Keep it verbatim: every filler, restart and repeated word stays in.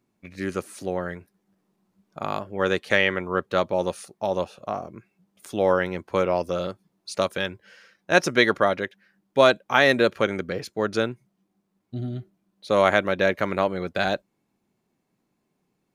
to do the flooring, uh, where they came and ripped up all the all the um, flooring and put all the stuff in. That's a bigger project, but I ended up putting the baseboards in. Mm-hmm. So I had my dad come and help me with that.